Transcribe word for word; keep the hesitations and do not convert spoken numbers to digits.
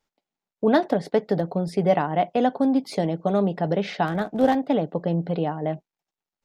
Un altro aspetto da considerare è la condizione economica bresciana durante l'epoca imperiale.